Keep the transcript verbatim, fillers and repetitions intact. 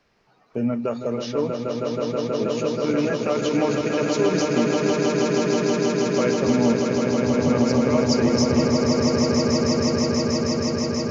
Иногда хорошо, также может быть обстоятельством, поэтому концентрация есть.